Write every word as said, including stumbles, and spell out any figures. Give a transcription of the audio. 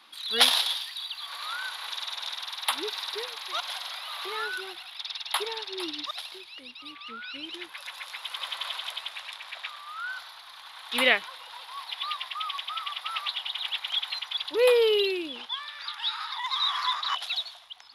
Wait. You stupid. Get out of here. Get out of here, you stupid little gator. Give me that. Whee!